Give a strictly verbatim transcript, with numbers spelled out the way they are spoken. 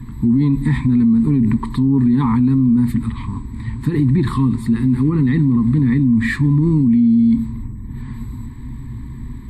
وبين احنا لما نقول الدكتور يعلم ما في الارحام. فرق كبير خالص، لان اولا علم ربنا علم شمولي